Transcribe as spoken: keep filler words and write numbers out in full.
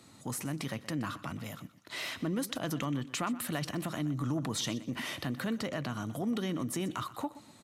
Russland direkte Nachbarn wären. Man müsste also Donald Trump vielleicht einfach einen Globus schenken. Dann könnte er daran rumdrehen und sehen, ach guck,